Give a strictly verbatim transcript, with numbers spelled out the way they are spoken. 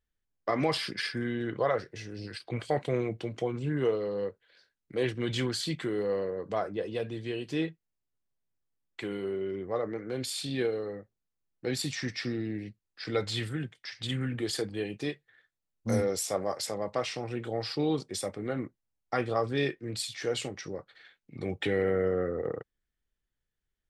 Bah, moi, je, je suis, voilà, je, je- je comprends ton, ton point de vue, euh, mais je me dis aussi que, euh, bah, il y a, il y a des vérités que, voilà, même, même si, euh, même si tu, tu, tu la divulgues, tu divulgues cette vérité, Oui, euh, ça va, ça va pas changer grand-chose et ça peut même aggraver une situation, tu vois. Donc, euh,